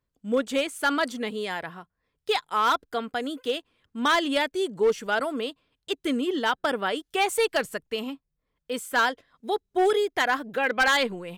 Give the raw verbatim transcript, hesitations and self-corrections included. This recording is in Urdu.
مجھے سمجھ نہیں آ رہا کہ آپ کمپنی کے مالیاتی گوشواروں میں اتنی لاپرواہی کیسے کر سکتے ہیں۔ اس سال وہ پوری طرح گڑبڑائے ہوئے ہیں۔